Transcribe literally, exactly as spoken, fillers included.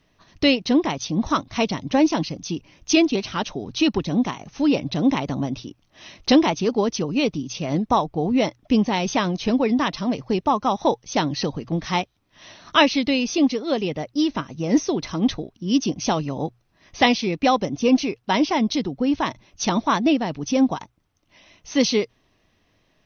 对整改情况开展专项审计，坚决查处拒不整改、敷衍整改等问题。整改结果九月底前报国务院，并在向全国人大常委会报告后向社会公开。二是对性质恶劣的依法严肃惩处，以儆效尤。三是标本兼治，完善制度规范，强化内外部监管。四是